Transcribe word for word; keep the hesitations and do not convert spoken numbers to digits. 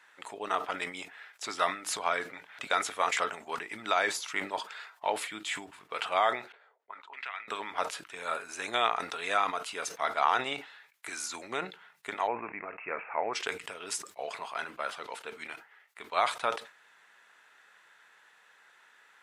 Corona-Pandemie zusammenzuhalten. Die ganze Veranstaltung wurde im Livestream noch auf YouTube übertragen und unter anderem hat der Sänger Andrea Matthias Pagani gesungen, genauso wie Matthias Hausch, der Gitarrist, auch noch einen Beitrag auf der Bühne gebracht hat.